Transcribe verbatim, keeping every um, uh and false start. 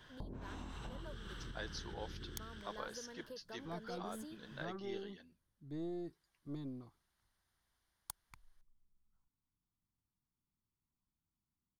allzu oft, aber es gibt Demokraten in Algerien. B. Menno.